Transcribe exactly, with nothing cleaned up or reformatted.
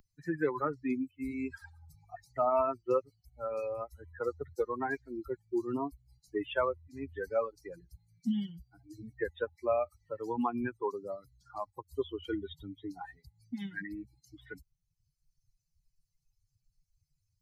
तसेच एवढाच देईन की आता जर खरं तर करोना हे संकट पूर्ण देशावरती नाही जगावरती आले आणि त्याच्यातला सर्वमान्य तोडगा हा फक्त सोशल डिस्टन्सिंग आहे आणि